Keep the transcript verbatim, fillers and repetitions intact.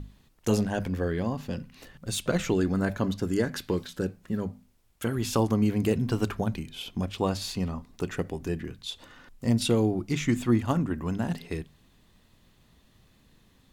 Doesn't happen very often, especially when that comes to the X books that, you know, very seldom even get into the twenties, much less, you know, the triple digits. And so issue three hundred, when that hit,